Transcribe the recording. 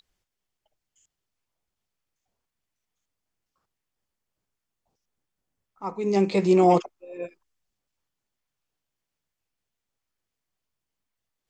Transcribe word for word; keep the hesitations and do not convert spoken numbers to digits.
Ah, quindi anche di notte.